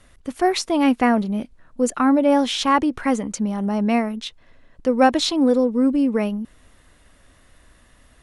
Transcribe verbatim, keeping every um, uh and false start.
The first thing I found in it was Armadale's shabby present to me on my marriage, the rubbishing little ruby ring.